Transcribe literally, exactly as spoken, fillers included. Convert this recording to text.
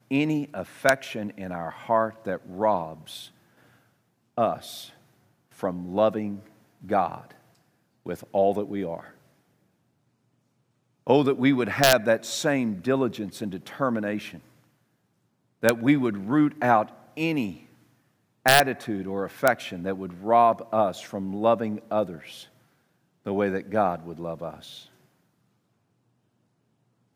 any affection in our heart that robs us from loving God with all that we are. Oh, that we would have that same diligence and determination, that we would root out any attitude or affection that would rob us from loving others the way that God would love us.